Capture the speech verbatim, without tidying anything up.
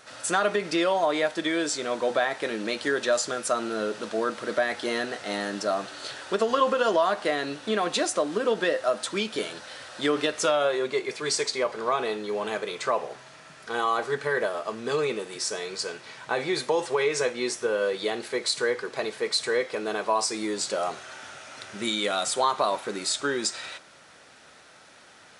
It's not a big deal. All you have to do is, you know, go back and make your adjustments on the, the board, put it back in, and um, with a little bit of luck and, you know, just a little bit of tweaking, you'll get uh, you'll get your three sixty up and running, and you won't have any trouble. Now, I've repaired a, a million of these things, and I've used both ways. I've used the yen fix trick or penny fix trick, and then I've also used uh, the uh, swap out for these screws.